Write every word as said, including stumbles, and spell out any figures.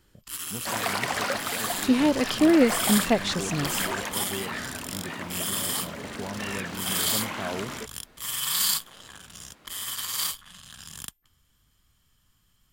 She had a curious infectiousness.